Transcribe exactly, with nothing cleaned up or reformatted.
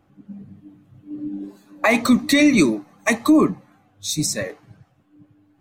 "I could tell you, I could," she said.